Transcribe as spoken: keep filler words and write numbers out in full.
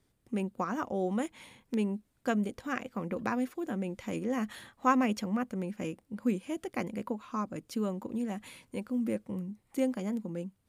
mình quá là ốm ấy, mình cầm điện thoại khoảng độ ba mươi phút là mình thấy là hoa mày chóng mặt và mình phải hủy hết tất cả những cái cuộc họp ở trường cũng như là những công việc riêng cá nhân của mình.